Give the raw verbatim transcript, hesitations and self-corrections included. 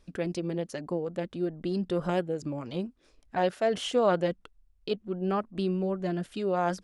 twenty minutes ago that you had been to her this morning, I felt sure that it would not be more than a few hours